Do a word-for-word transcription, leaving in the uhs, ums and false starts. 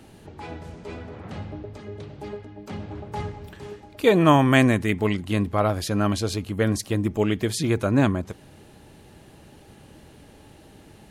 Και ενώ μένεται η πολιτική αντιπαράθεση ανάμεσα σε κυβέρνηση και αντιπολίτευση για τα νέα μέτρα